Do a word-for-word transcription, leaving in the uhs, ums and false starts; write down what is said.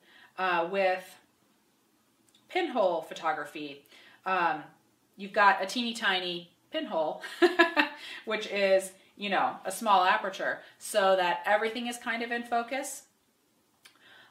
uh, with pinhole photography. Um, you've got a teeny tiny pinhole, which is, you know, a small aperture, so that everything is kind of in focus.